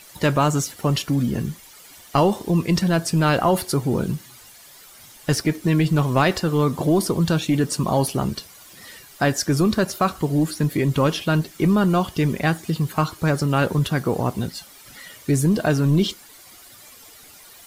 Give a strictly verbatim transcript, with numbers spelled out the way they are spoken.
auf der Basis von Studien. Auch um international aufzuholen. Es gibt nämlich noch weitere große Unterschiede zum Ausland. Als Gesundheitsfachberuf sind wir in Deutschland immer noch dem ärztlichen Fachpersonal untergeordnet. Wir sind also nicht